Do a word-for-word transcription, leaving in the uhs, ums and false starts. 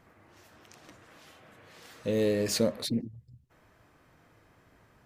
E sono, sono-